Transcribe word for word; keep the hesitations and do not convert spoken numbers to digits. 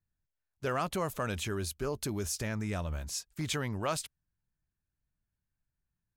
Their outdoor furniture is built to withstand the elements, featuring rust